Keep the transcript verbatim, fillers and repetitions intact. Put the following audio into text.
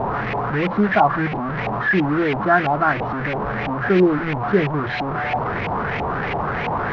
梅西萨夫迪是一位加拿大籍的以色列裔建筑师。